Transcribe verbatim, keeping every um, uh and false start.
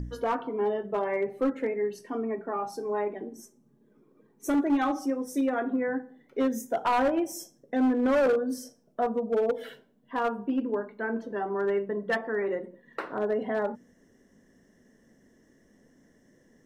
was documented by fur traders coming across in wagons. Something else you'll see on here is the eyes and the nose of the wolf have beadwork done to them, or they've been decorated. Uh, they have